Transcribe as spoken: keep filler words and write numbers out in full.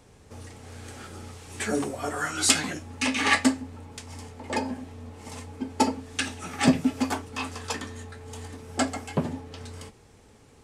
Turn the water on a second.